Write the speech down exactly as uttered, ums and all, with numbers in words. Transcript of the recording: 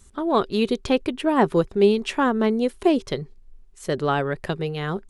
"I want you to take a drive with me and try my new phaeton," said Lyra, coming out.